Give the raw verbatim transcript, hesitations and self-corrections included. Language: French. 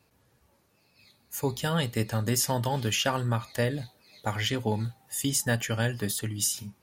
Phocin était un descendant de Charles Martel par Jérôme, fils naturel de celui-ci.